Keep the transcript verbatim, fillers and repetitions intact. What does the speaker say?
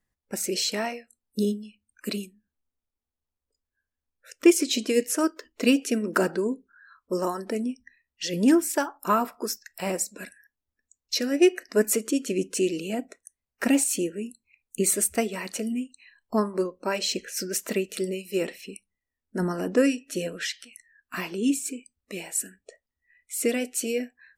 Посвящаю Нине Грин. В тысяча девятьсот третьем году в Лондоне женился Август Эсберн. Человек двадцати девяти лет, красивый и состоятельный, он был пайщик судостроительной верфи, на молодой девушке Алисе Безант, сироте,